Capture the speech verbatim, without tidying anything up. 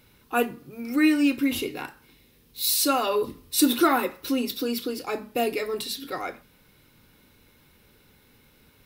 I'd really appreciate that. So, subscribe, please, please, please. I beg everyone to subscribe.